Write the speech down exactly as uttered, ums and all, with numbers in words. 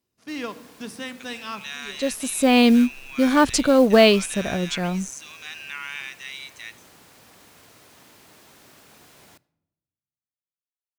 feel the same thing I feel. Just the same, you'll have to go away, said Ojo.